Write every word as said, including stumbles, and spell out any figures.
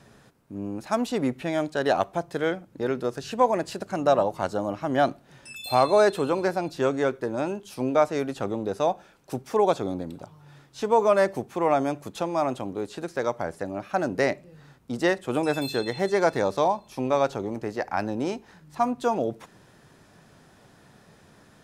음, 삼십이 평형짜리 아파트를 예를 들어서 십억 원에 취득한다라고 가정을 하면 과거에 조정 대상 지역이었을 때는 중과세율이 적용돼서 구 퍼센트가 적용됩니다. 십억 원에 구 퍼센트라면 구천만 원 정도의 취득세가 발생을 하는데 이제 조정 대상 지역에 해제가 되어서 중과가 적용되지 않으니 삼 점 오 퍼센트